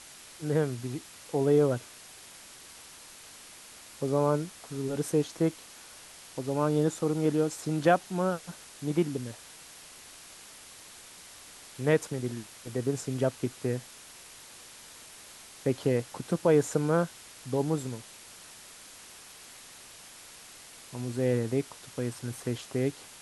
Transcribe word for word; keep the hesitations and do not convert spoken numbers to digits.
Değil mi? Bir olayı var. O zaman kuzuları seçtik. O zaman yeni sorum geliyor. Sincap mı? Midilli mi? Net Midilli dedin. Sincap gitti. Peki kutup ayısı mı? Domuz mu? Domuzu eledik. Kutup ayısını seçtik.